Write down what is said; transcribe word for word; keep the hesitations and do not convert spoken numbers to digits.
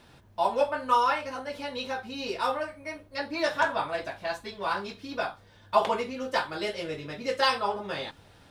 อ๋องบมันน้อยก็ทำได้แค่นี้ครับพี่เอาแล้วงั้นพี่จะคาดหวังอะไรจากแคสติ้งวะงี้พี่แบบเอาคนที่พี่รู้จักมาเล่นเองเลยดีไหมพี่จะจ้างน้องทำไมอ่ะ